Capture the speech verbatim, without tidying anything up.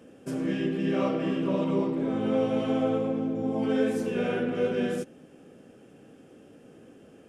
Celui qui habite dans nos cœurs pour les siècles des